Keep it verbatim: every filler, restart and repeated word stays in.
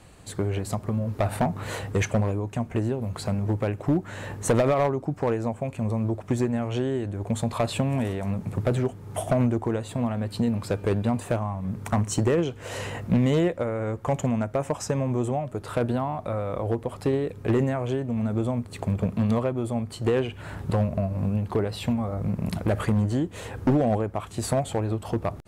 parce que j'ai simplement pas faim et je prendrai aucun plaisir, donc ça ne vaut pas le coup. Ça va valoir le coup pour les enfants qui ont besoin de beaucoup plus d'énergie et de concentration, et on ne peut pas toujours prendre de collation dans la matinée, donc ça peut être bien de faire un, un petit déj, mais euh, quand on n'en a pas forcément besoin, on peut très bien euh, reporter l'énergie dont on a besoin, quand on, on aurait besoin de petit déj dans en une collation euh, l'après-midi, ou en répartissant sur les autres repas.